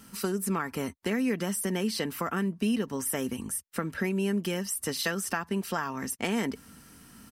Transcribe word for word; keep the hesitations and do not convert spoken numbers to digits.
Foods Market. They're your destination for unbeatable savings, from premium gifts to show-stopping flowers and